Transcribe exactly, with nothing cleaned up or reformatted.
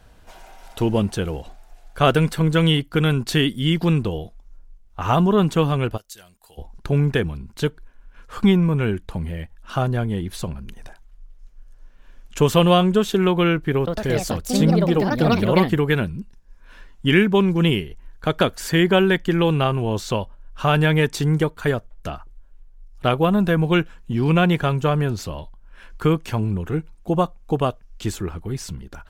두 번째로 가등청정이 이끄는 제이 군도 아무런 저항을 받지 않고 동대문, 즉 흥인문을 통해 한양에 입성합니다. 조선왕조실록을 비롯해서 징기록 등 여러 기록에는 일본군이 각각 세 갈래 길로 나누어서 한양에 진격하였다 라고 하는 대목을 유난히 강조하면서 그 경로를 꼬박꼬박 기술하고 있습니다.